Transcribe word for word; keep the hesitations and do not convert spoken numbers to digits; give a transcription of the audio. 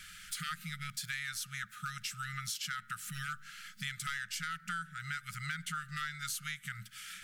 talking about today as we approach Romans chapter four, the entire chapter. I met with a mentor of mine this week, and